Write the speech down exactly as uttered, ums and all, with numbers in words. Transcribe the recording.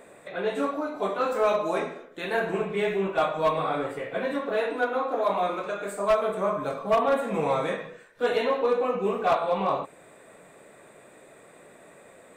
અને જો કોઈ ખોટો જવાબ હોય તેના ગુણ બે ગુણ કાપવામાં આવે છે અને જો પ્રયત્ન ન કરવામાં આવે મતલબ કે સવાલનો જવાબ લખવામાં જ ન આવે તો એનો કોઈ પણ ગુણ કાપવામાં આવે